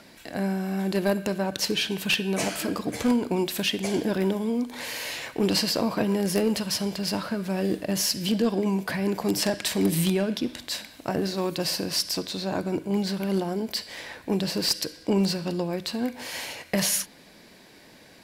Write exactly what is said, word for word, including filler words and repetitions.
äh, der Wettbewerb zwischen verschiedenen Opfergruppen und verschiedenen Erinnerungen. Und das ist auch eine sehr interessante Sache, weil es wiederum kein Konzept von wir gibt. Also das ist sozusagen unser Land und das ist unsere Leute. Es